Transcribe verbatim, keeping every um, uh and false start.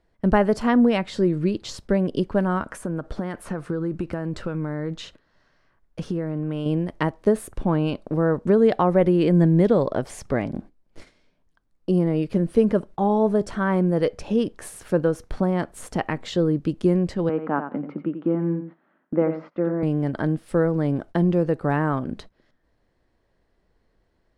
And by the time we actually reach spring equinox and the plants have really begun to emerge here in Maine, at this point, we're really already in the middle of spring. You know, you can think of all the time that it takes for those plants to actually begin to wake up and to begin their stirring and unfurling under the ground.